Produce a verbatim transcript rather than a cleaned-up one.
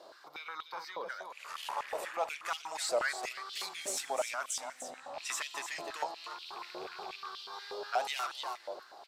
della lottazione. Ho configurato il Camus rende benissimo, ragazzi. Si sente tutto. Andiamo.